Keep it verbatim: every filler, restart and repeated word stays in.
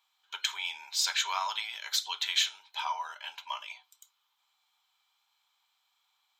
between sexuality, exploitation, power, and money.